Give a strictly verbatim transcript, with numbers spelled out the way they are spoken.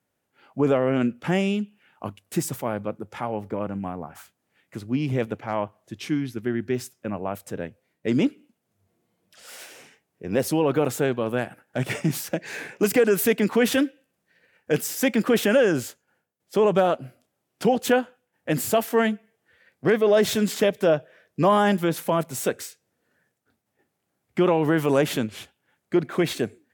Whether I own pain, I'll testify about the power of God in my life, because we have the power to choose the very best in our life today. Amen? And that's all I've got to say about that. Okay, so let's go to the second question. Its second question is, it's all about torture and suffering. Revelation chapter nine, verse five to six. Good old Revelation. Good question.